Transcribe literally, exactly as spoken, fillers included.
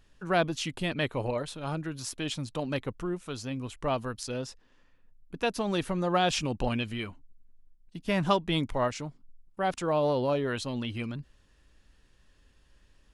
rabbits you can't make a horse. A hundred suspicions don't make a proof, as the English proverb says. But that's only from the rational point of view. You can't help being partial, for after all, a lawyer is only human.